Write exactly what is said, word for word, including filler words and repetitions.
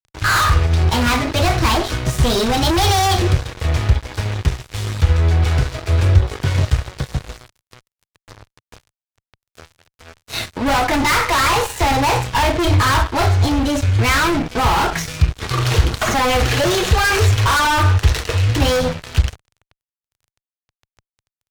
and have a bit of play. See you in a minute. Welcome back, guys. So let's open up what's in this brown box. So these ones are the